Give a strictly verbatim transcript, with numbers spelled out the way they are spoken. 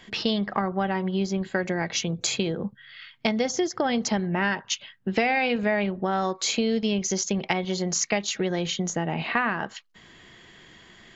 pink are what I'm using for direction two. And this is going to match very, very well to the existing edges and sketch relations that I have.